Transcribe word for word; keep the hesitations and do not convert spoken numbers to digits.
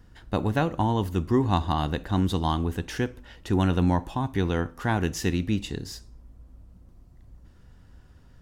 but without all of the brouhaha that comes along with a trip to one of the more popular, crowded city beaches.